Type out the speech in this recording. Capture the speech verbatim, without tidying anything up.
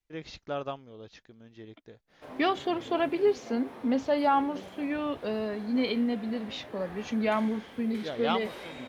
Direkt şıklardan mı yola çıkayım öncelikle? Yo, soru sorabilirsin. Mesela yağmur suyu e, yine elinebilir bir şık olabilir. Çünkü yağmur suyunu hiç Ya böyle yağmur suyunu